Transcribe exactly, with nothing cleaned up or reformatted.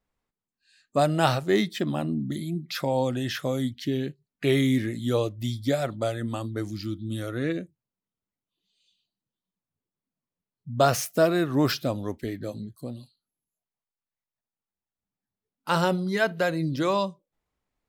و نحوهی که من به این چالش هایی که غیر یا دیگر برای من به وجود میاره بستر رشدم رو پیدا میکنم. اهمیت در اینجا